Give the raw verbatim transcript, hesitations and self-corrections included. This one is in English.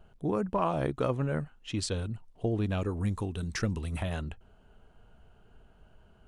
"Goodbye, Governor," she said, holding out a wrinkled and trembling hand.